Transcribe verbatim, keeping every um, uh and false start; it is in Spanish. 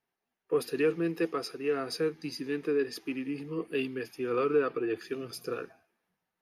Posteriormente pasaría a ser disidente del espiritismo e investigador de la proyección astral.